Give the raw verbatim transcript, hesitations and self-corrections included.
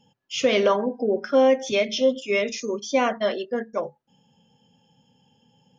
水龙骨科节肢蕨属下的一个种。